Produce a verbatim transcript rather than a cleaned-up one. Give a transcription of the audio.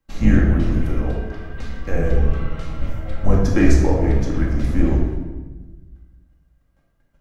here in Wrigleyville and went to baseball games at Wrigley Field.